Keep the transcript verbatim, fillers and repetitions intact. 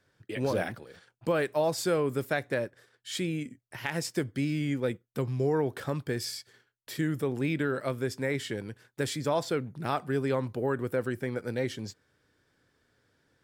Exactly. One. But also the fact that she has to be like the moral compass to the leader of this nation, that she's also not really on board with everything that the nation's.